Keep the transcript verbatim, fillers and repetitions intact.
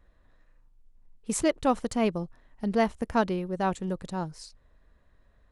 He slipped off the table and left the cuddy without a look at us.